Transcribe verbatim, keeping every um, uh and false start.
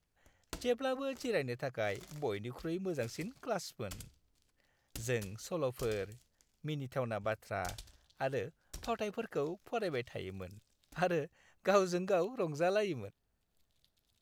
जेब्लाबो जिरायनो थाखाय बयनिख्रुइ मोजांसिन क्लासमोन। जों सल'फोर, मिनिथावना बाथ्रा आरो फावथाइफोरखौ फरायबाय थायोमोन आरो गावजों-गाव रंजालायोमोन।